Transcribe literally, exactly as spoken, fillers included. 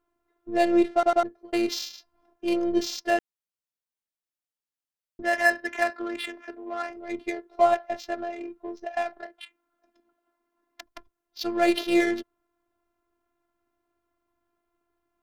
Then we found a place in the study that has the calculation for the line right here. Plot S M A equals the average. So right here,